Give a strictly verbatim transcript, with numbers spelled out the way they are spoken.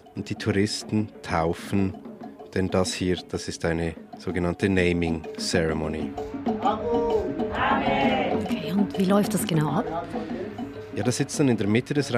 Und die Touristen taufen, denn das hier, das ist eine sogenannte Naming Ceremony. Okay, und wie läuft das genau ab? Ja, da sitzt dann in der Mitte des